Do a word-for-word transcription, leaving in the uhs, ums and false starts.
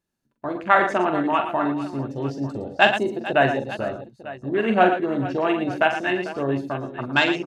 or encourage someone who might find interesting to listen to it. That's it for today's episode. I really hope you're enjoying these fascinating stories from amazing